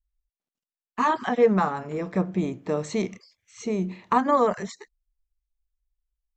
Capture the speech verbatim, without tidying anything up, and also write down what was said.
Ah, Remani, ho capito, sì, sì. Hanno,